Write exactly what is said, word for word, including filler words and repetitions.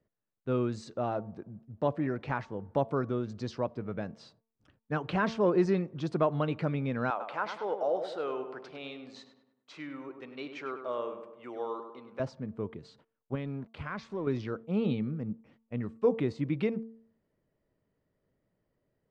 those, uh, buffer your cash flow, buffer those disruptive events. Now, cash flow isn't just about money coming in or out. Cash flow also pertains to the nature of your investment focus. When cash flow is your aim and, and your focus, you begin